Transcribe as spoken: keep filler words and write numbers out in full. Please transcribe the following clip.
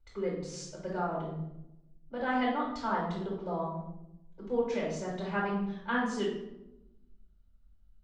glimpse of the garden. But I had not time to look long. The portress, after having answered